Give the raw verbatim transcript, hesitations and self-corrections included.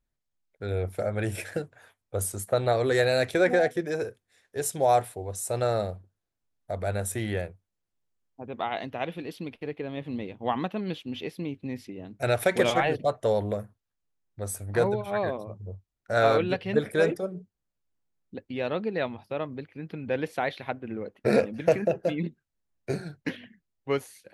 في, في امريكا. بس استنى اقول لك، يعني انا كده كده اكيد اس- اسمه عارفه، بس انا هبقى ناسيه يعني. هتبقى ع- انت عارف الاسم كده كده مية في المية. هو عامة مش مش اسم يتنسي يعني. انا فاكر ولو شكله عايز، حتى والله، بس بجد هو مش فاكر اه اسمه. آه اقول ب- لك بيل هنت طيب. كلينتون. لا يا راجل يا محترم، بيل كلينتون ده لسه عايش لحد دلوقتي، يعني بيل كلينتون مين؟ بص،